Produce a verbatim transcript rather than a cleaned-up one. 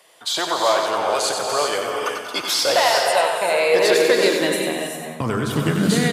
Supervisor Melissa Caprillion keeps saying that's okay. There's forgiveness. Oh, there is forgiveness.